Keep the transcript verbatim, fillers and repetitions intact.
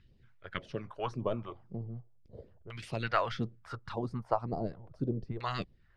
Da gab es schon einen großen Wandel. Mhm. Mir fallen da auch schon tausend Sachen ein zu dem Thema.